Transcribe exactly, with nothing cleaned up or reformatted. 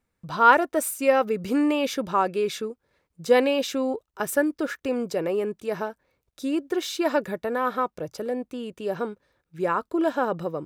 भारतस्य विभिन्नेषु भागेषु जनेषु असन्तुष्टिं जनयन्त्यः कीदृश्यः घटनाः प्रचलन्ति इति अहं व्याकुलः अभवम्।